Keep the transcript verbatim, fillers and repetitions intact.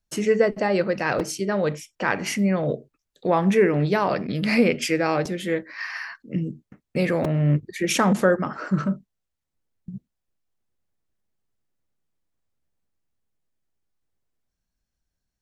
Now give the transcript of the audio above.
其实在家也会打游戏，但我只打的是那种王者荣耀，你应该也知道，就是嗯那种就是上分儿嘛。